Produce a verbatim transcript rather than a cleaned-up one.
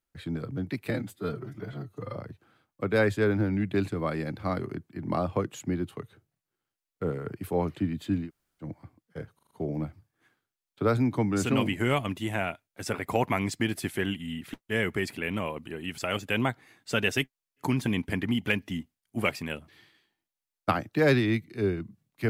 vaccineret, men det kan stadigvæk lade sig gøre, ikke? Og der især den her nye Delta-variant har jo et, et meget højt smittetryk øh, i forhold til de tidlige versioner af corona. Så der er sådan en kombination. Så når vi hører om de her altså rekordmange smittetilfælde i flere europæiske lande, og i og for sig også i Danmark, så er det altså ikke kun sådan en pandemi blandt de uvaccinerede? Nej, det er det ikke. Øh, kan